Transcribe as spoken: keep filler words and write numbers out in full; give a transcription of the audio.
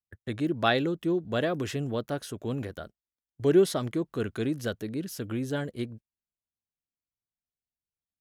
म्हणटकीर बायलो त्यो बऱ्या भशेन वताक सुकोवन घेतात. बऱ्यो सामक्यो करकरीत जातकीर सगळीं जाण एक